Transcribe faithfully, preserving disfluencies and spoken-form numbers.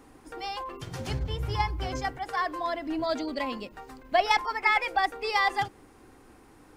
इसमें deputy CM Keshav Prasad Maurya भी मौजूद रहेंगे। वही आपको बता दें बस्ती आजम